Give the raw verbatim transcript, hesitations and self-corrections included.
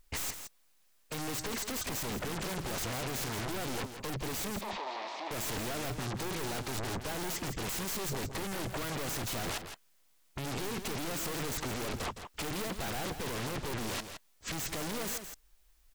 En los textos que se encuentran plasmados en el diario, el presunto asediado apuntó relatos brutales y precisos de cómo y cuándo acechaba. Miguel quería ser descubierto, quería parar pero no podía. Fiscalías